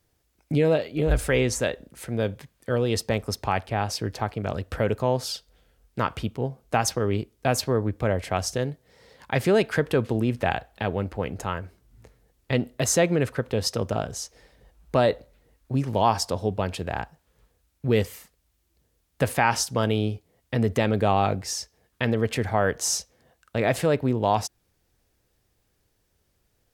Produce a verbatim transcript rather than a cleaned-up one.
You know that you know that phrase that from the earliest Bankless podcast, we were talking about like protocols, not people. That's where we that's where we put our trust in. I feel like crypto believed that at one point in time, and a segment of crypto still does, but we lost a whole bunch of that with the fast money and the demagogues and the Richard Harts. Like I feel like we lost